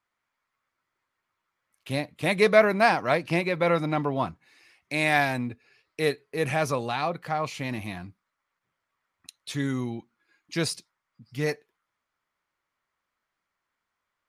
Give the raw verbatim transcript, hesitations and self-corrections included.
Can't, can't get better than that, right? Can't get better than number one. And it, it has allowed Kyle Shanahan to just get